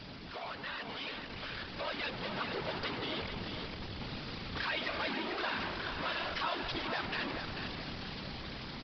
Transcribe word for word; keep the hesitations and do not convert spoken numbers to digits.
ก่อนหน้านี้ก็ยังทำให้ผมได้ดีใครจะไปรู้ล่ะว่าเขาคิดแบบนั้น